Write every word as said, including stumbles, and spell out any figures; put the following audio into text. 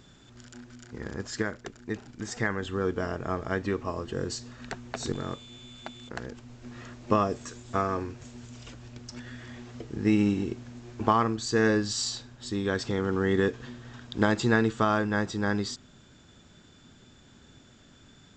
Yeah, it's got it, this camera is really bad. Um, I do apologize. Zoom out. All right, but um, the bottom says, so you guys can't even read it. nineteen ninety-five, nineteen ninety-six.